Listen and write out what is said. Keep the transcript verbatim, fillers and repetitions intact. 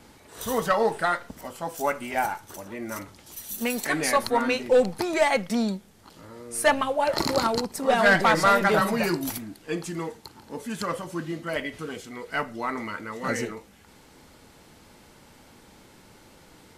So say o ka osofo de a odinam. Men kan so for me obi adi. Se ma wa ku a wotu a wo pa so de. Ma ye wu. Enti no official osofo din pra de to ne so no eboa no ma na wa no.